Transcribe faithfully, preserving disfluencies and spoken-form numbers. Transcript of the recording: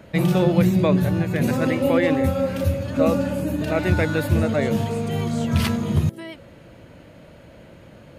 Into westbound, ano na nasa link po yan eh. So, natin five dollars muna tayo.